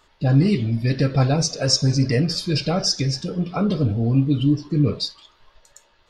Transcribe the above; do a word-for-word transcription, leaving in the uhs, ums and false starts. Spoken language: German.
Daneben wird der Palast als Residenz für Staatsgäste und anderen hohen Besuch genutzt.